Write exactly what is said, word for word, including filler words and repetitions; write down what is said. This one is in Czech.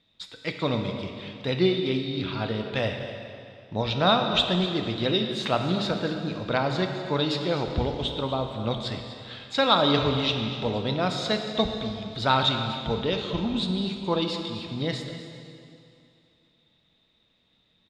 ekonomiky, tedy její H D P. Možná už jste někdy viděli slavný satelitní obrázek korejského poloostrova v noci. Celá jeho jižní polovina se topí v zářivých bodech různých korejských měst